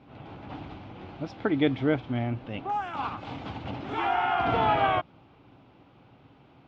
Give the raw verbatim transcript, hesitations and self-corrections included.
That's pretty good drift, man. Thanks.